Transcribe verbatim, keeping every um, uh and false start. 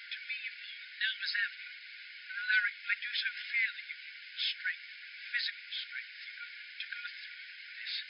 To be important now as ever. And Alaric, I do so fear that you need more strength, physical strength, you know, to go through all this.